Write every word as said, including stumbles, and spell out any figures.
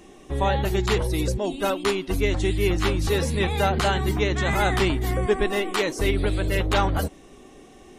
Fight like a gypsy, smoke that weed to get you dizzy. Just sniff that line to get you happy. Ripping it, yes, say ripping it down.